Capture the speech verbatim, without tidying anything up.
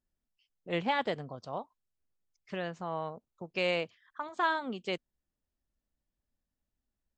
해야 되는 거죠. 그래서 그게 항상 이제